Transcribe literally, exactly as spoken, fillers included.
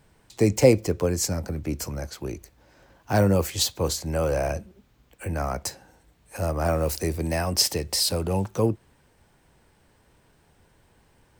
They taped it, but it's not going to be till next week. I don't know if you're supposed to know that or not. Um, I don't know if they've announced it, so don't go